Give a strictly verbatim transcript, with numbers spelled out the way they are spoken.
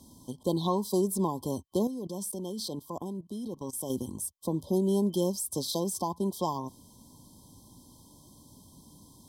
Then Whole Foods Market. They're your destination for unbeatable savings, from premium gifts to show-stopping flour.